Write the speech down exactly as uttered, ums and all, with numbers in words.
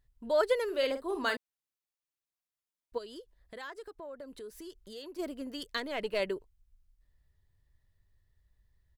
భోజనం వేళకు మ పోయి రాజకపోవటం చూసి ఏం జరిగింది అని అడిగాడు.